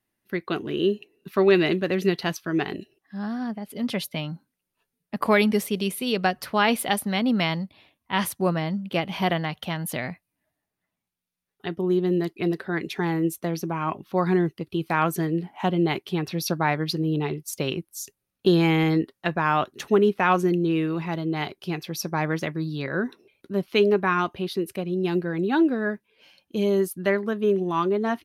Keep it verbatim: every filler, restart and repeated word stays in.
frequently for women, but there's no test for men. Ah, that's interesting. According to C D C, about twice as many men as women get head and neck cancer. I believe in the in the current trends, there's about four hundred fifty thousand head and neck cancer survivors in the United States, and about twenty thousand new head and neck cancer survivors every year. The thing about patients getting younger and younger is they're living long enough